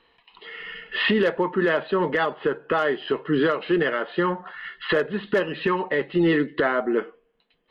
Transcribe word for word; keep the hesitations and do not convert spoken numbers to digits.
Si la population garde cette taille sur plusieurs générations, sa disparition est inéluctable.